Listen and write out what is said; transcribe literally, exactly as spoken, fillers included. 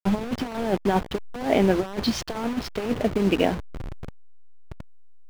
hometown of Nathdwara in the Rajasthan state of India.